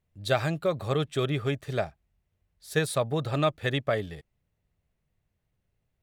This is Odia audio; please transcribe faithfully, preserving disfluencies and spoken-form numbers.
ଯାହାଙ୍କ ଘରୁ ଚୋରି ହୋଇଥିଲା, ସେ ସବୁ ଧନ ଫେରି ପାଇଲେ ।